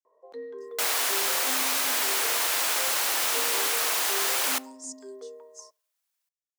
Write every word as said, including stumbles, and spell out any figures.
Stations.